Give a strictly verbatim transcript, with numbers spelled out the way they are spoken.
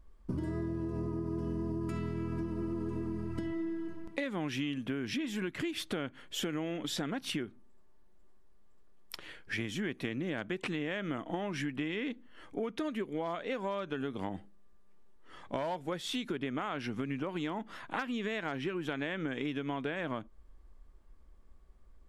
Évangile de Jésus le Christ selon saint Matthieu. Jésus était né à Bethléem en Judée au temps du roi Hérode le Grand. Or voici que des mages venus d'Orient arrivèrent à Jérusalem et demandèrent